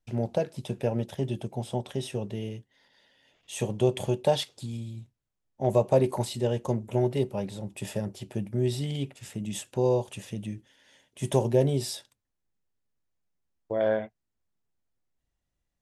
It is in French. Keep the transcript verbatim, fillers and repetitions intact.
mentale qui te permettrait de te concentrer sur des, sur d'autres tâches qui, on va pas les considérer comme glandées. Par exemple, tu fais un petit peu de musique, tu fais du sport, tu fais du, tu t'organises. Ouais.